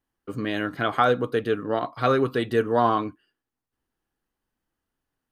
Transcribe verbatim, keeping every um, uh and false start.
manner, kind of highlight what they did wrong, highlight what they did wrong,